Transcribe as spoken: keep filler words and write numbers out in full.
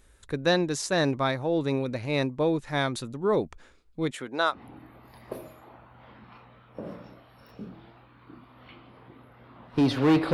could then descend by holding with the hand both halves of the rope, which would not He's reclaiming